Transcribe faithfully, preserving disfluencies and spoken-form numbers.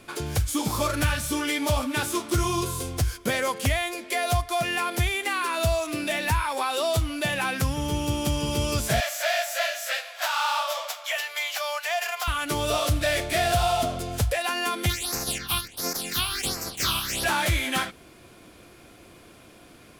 Su jornal, su limosna, su cruz. Pero ¿quién quedó con la mina? ¿Dónde el agua? ¿Dónde la luz? Ese es el centavo y el millón, hermano. ¿Dónde quedó? Te dan la mina.